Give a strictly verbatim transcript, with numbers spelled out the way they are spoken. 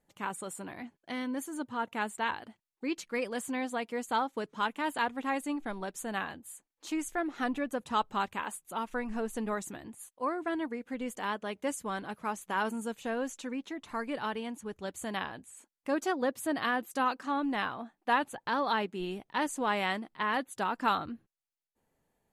podcast listener, and this is a podcast ad. Reach great listeners like yourself with podcast advertising from Libsyn Ads. Choose from hundreds of top podcasts offering host endorsements, or run a reproduced ad like this one across thousands of shows to reach your target audience with Libsyn Ads. Go to libsyn ads dot com now. That's L I B S Y N ads dot com.